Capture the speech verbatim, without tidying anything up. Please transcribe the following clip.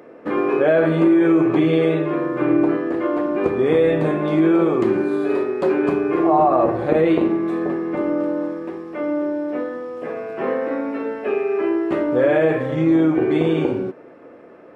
Have you been in the news of hate? Have you been